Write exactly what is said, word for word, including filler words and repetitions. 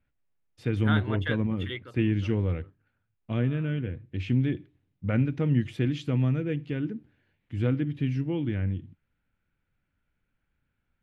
Ha, Sezonluk maça ortalama şey katılmış seyirci olarak. anladım. Aynen öyle. E şimdi ben de tam yükseliş zamanına denk geldim. Güzel de bir tecrübe oldu yani.